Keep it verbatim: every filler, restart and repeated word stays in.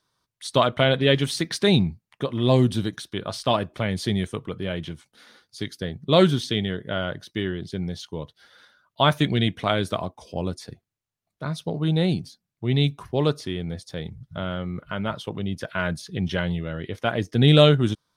started playing at the age of sixteen. Got loads of experience. I started playing senior football at the age of sixteen. Loads of senior uh, experience in this squad. I think we need players that are quality. That's what we need. We need quality in this team. Um, and that's what we need to add in January. If that is Danilo, who's